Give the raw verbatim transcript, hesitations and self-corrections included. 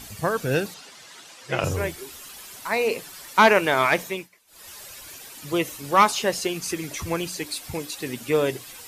on purpose. It's no. like, I, I don't know. I think with Ross Chastain sitting twenty-six points to the good,